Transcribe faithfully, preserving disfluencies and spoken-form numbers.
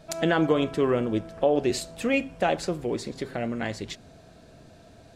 And I'm going to run with all these three types of voicing to harmonize each.